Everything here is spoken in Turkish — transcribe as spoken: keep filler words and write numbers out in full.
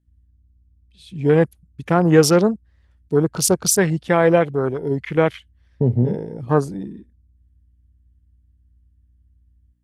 Yönet bir tane yazarın böyle kısa kısa hikayeler, böyle öyküler Hı hı. e, haz-